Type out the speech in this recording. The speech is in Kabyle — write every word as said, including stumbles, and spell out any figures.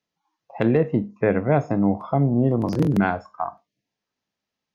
Tḥella-t-id terbaɛt n uxxam n yilemẓi n Lmeɛtqa.